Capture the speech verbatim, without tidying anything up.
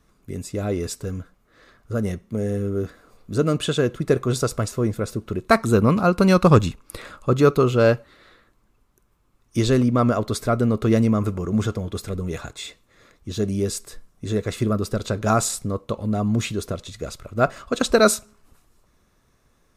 Więc ja jestem za nie. Zenon pisze, że Twitter korzysta z państwowej infrastruktury. Tak, Zenon, ale to nie o to chodzi. Chodzi o to, że jeżeli mamy autostradę, no to ja nie mam wyboru, muszę tą autostradą jechać. Jeżeli jest, jeżeli jakaś firma dostarcza gaz, no to ona musi dostarczyć gaz, prawda? Chociaż teraz